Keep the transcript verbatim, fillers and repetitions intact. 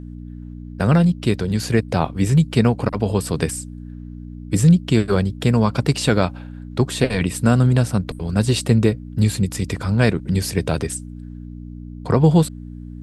ながら日経とニュースレター With 日経のコラボ放送です。With 日経は日経の若手記者が読者やリスナーの皆さんと同じ視点でニュースについて考えるニュースレターです。コラボ放送